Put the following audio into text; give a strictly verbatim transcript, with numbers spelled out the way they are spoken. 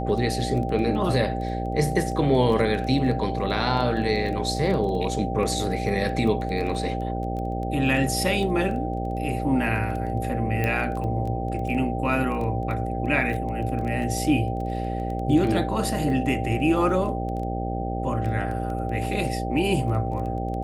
podría ser simplemente, no, o sea, es, es como revertible, controlable, no sé, o es un proceso degenerativo que no sé. El Alzheimer es una enfermedad como que tiene un cuadro particular, es una enfermedad en sí. Y otra cosa es el deterioro por la vejez misma, por